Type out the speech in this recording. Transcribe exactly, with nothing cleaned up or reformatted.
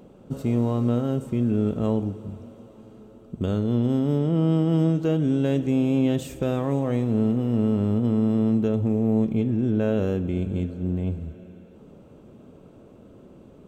وما في الأرض من ذا الذي يشفع عنده إلا بإذنه